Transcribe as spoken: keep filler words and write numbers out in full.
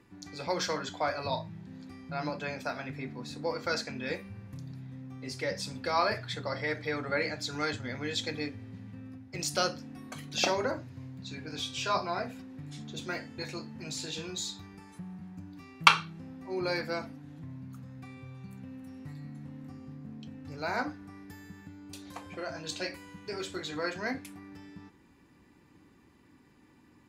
because the whole shoulder is quite a lot, and I'm not doing it for that many people. So what we're first going to do is get some garlic, which I've got here peeled already, and some rosemary, and we're just going to instud the shoulder. So with a sharp knife, just make little incisions all over your lamb, and just take little sprigs of rosemary.